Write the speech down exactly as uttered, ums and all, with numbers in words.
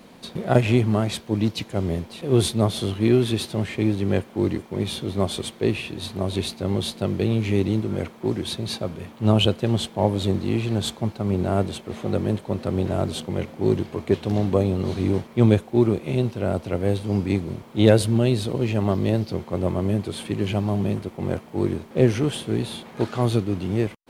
agir mais politicamente. Os nossos rios estão cheios de mercúrio, com isso os nossos peixes, nós estamos também ingerindo mercúrio sem saber. Nós já temos povos indígenas contaminados, profundamente contaminados com mercúrio, porque tomam banho no rio e o mercúrio entra através do umbigo. E as mães hoje amamentam, quando amamentam os filhos, já amamentam com mercúrio. É justo isso? Por causa do dinheiro?